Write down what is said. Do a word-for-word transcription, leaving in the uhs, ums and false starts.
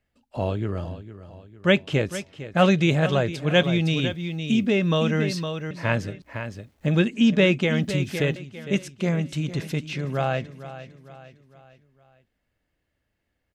all your own. Brake kits, L E D headlights, whatever you need, eBay Motors has it. Has it. And with eBay Guaranteed Fit, it's guaranteed to fit your ride.